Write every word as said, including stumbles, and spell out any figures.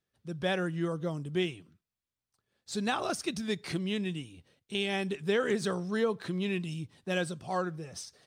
the better you are going to be. So now let's get to the community. And there is a real community that is a part of this.